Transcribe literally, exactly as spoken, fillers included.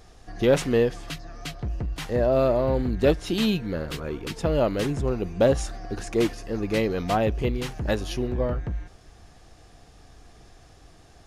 J R. Smith, and uh, um, Jeff Teague, man. Like, I'm telling y'all, man, he's one of the best escapes in the game, in my opinion, as a shooting guard.